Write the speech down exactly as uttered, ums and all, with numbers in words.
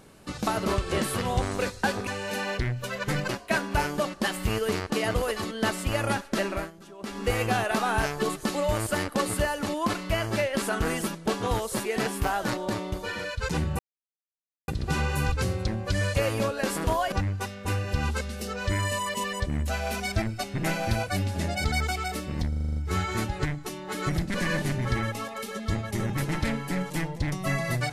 Padrón es un hombre cantando, nacido y criado en la sierra del rancho de Garabatos, puro San José, Alburquerque, San Luis Potosí, el estado. Que yo les doy